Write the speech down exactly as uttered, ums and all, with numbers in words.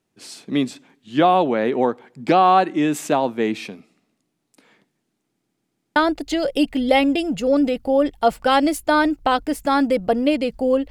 It means Yahweh or God is salvation. प्रांत च एक लैंडिंग जोन दे कोल अफगानिस्तान पाकिस्तान दे बन्ने दे कोल